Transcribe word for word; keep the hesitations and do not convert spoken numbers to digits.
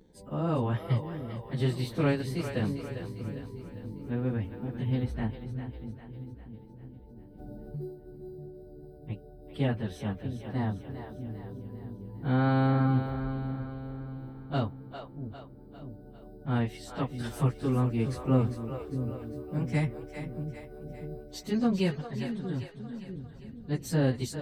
Oh, I just destroyed the system. Wait, wait, wait. What the hell is that? I gather something. Tab. Um. Oh. Oh, if you stop for too long, you explode. Okay. Still don't get what I have to do. Let's uh, destroy.